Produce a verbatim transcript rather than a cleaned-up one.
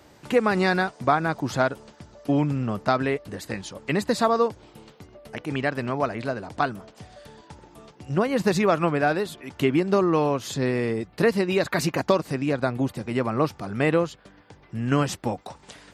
que mañana van a acusar un notable descenso. En este sábado hay que mirar de nuevo a la isla de La Palma. No hay excesivas novedades, que viendo los eh, trece días, casi catorce días de angustia que llevan los palmeros, no es poco.